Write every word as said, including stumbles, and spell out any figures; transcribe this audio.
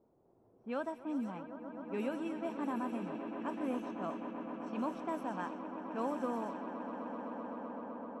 千代田線内代々木上原までの各駅と下北沢、経堂